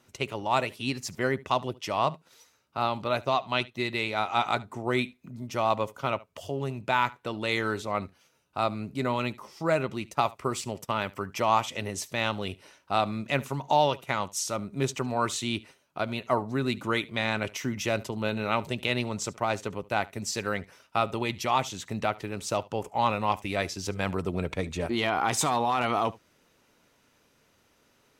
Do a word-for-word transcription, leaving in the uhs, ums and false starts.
take a lot of heat. It's a very public job. Um, but I thought Mike did a, a a great job of kind of pulling back the layers on, um, you know, an incredibly tough personal time for Josh and his family. Um, and from all accounts, um, Mister Morrissey, I mean, a really great man, a true gentleman. And I don't think anyone's surprised about that, considering uh, the way Josh has conducted himself both on and off the ice as a member of the Winnipeg Jets. Yeah, I saw a lot of